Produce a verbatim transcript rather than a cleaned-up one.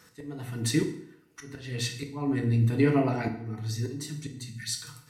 El sistema defensiu protegeix igualment l'interior elegant d'una residència amb principi pesca.